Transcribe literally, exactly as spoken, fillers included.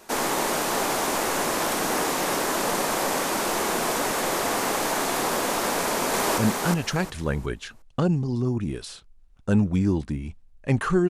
An unattractive language, unmelodious, unwieldy, and curved